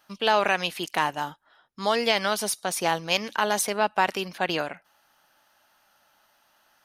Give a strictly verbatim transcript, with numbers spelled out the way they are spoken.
simple o ramificada, molt llanós especialment a la seva part inferior.